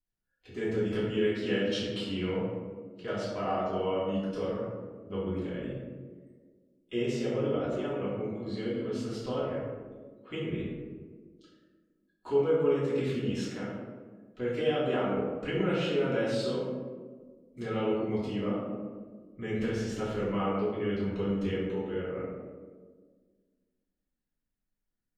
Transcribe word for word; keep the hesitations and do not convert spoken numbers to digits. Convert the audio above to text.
che tenta di capire chi è il cecchino che ha sparato a Victor dopo di lei, e siamo arrivati a una conclusione di questa storia. Quindi, come volete che finisca? Perché abbiamo prima una scena adesso nella locomotiva, mentre si sta fermando, quindi avete un po' di tempo per